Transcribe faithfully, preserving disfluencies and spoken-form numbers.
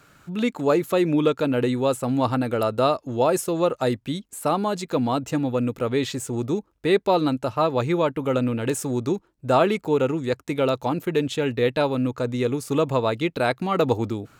Public wifi ಮೂಲಕ ನಡೆಯುವ ಸಂವಹನಗಳಾದ voice over IP, ಸಾಮಾಜಿಕ ಮಾಧ್ಯಮವನ್ನು ಪ್ರವೇಶಿಸುವುದು, ಪೇಪಾಲ್ ನಂತಹ ವಹಿವಾಟುಗಳನ್ನು ನಡೆಸುವುದು, ದಾಳಿಕೋರರು ವ್ಯಕ್ತಿಗಳ ಕಾನ್ಫಿಡೆನ್ಶಿಯಲ್ ಡೇಟಾವನ್ನು ಕದಿಯಲು ಸುಲಭವಾಗಿ ಟ್ರ್ಯಾಕ್ ಮಾಡಬಹುದು.